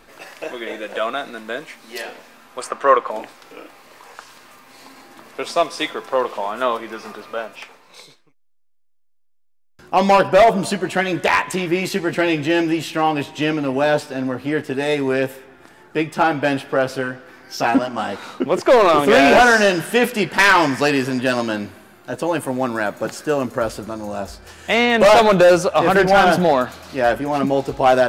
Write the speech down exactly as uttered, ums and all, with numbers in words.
We're gonna eat a donut and then bench? Yeah. What's the protocol? There's some secret protocol. I know he doesn't just bench. I'm Mark Bell from Super Training dot T V, Super Training Gym, the strongest gym in the West, and we're here today with big-time bench presser, Silent Mike. What's going on, guys? three hundred fifty pounds, ladies and gentlemen. That's only from one rep, but still impressive nonetheless. And but someone does one hundred times more. Yeah, if you want to multiply that